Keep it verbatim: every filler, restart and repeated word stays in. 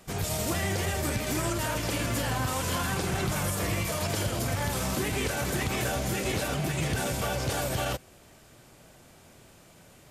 Whenever you knock me down, I will not stay on the ground. Pick it up, pick it up, pick it up, pick it up, up, up, up.